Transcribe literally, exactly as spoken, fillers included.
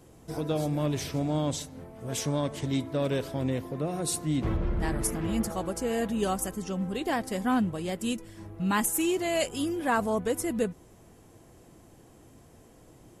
خدا مال شماست و شما کلیددار خانه خدا هستید. در آستانه انتخابات ریاست جمهوری در تهران باید دید مسیر این روابط به